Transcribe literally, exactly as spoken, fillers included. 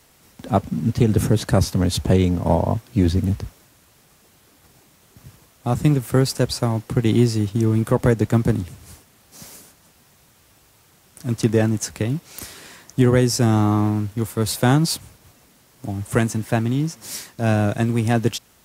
up until the first customer is paying or using it? I think the first steps are pretty easy. You incorporate the company. Until then, it's okay. You raise uh, your first funds, or friends and families, uh, and we had the